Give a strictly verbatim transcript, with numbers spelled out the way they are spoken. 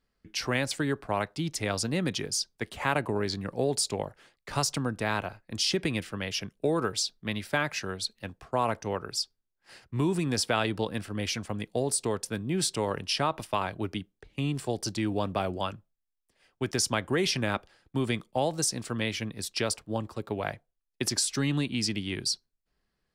Transfer your product details and images, the categories in your old store, customer data and shipping information, orders, manufacturers, and product orders. Moving this valuable information from the old store to the new store in Shopify would be painful to do one by one. With this migration app, moving all this information is just one click away. It's extremely easy to use.